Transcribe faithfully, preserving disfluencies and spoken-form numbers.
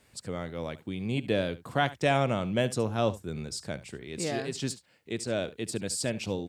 Let's come out and go like, we need to crack down on mental health in this country. It's yeah. just, it's just it's a it's an essential